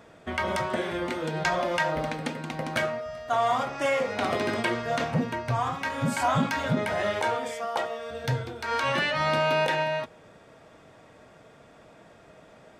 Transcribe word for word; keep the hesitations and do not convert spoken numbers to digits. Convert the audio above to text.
ताते अंगन अंग संग भैरव सायर।